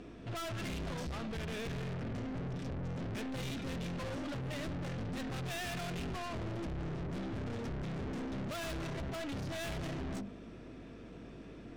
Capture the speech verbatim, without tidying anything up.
padrino Amberé, que te hice ni con la gente, de Tavero ni con, pues que te panicé.